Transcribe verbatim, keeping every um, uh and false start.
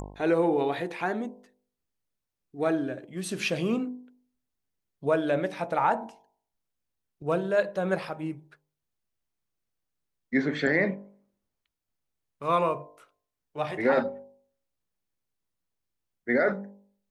هل هو وحيد حامد ولا يوسف شاهين ولا مدحت العدل ولا تامر حبيب؟ يوسف شاهين. غلط. وحيد حامد. بجد؟ بجد؟